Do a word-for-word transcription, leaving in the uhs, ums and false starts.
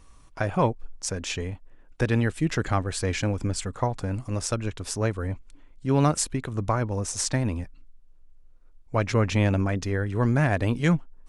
"I hope," said she, "that in your future conversation with Mister Carleton on the subject of slavery, you will not speak of the Bible as sustaining it." "Why, Georgiana, my dear, you are mad, ain't you?"